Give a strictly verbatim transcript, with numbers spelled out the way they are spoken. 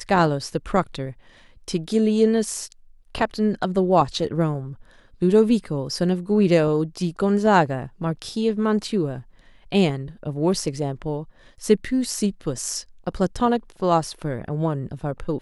Scalos the proctor, Tigillianus captain of the watch at Rome, Ludovico, son of Guido di Gonzaga, Marquis of Mantua, and, of worse example, Speusippus, a Platonic philosopher and one of our popes.